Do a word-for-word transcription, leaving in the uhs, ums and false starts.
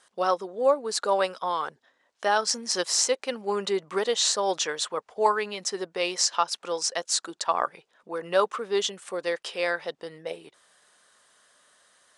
While the war was going on, thousands of sick and wounded British soldiers were pouring into the base hospitals at Scutari, where no provision for their care had been made.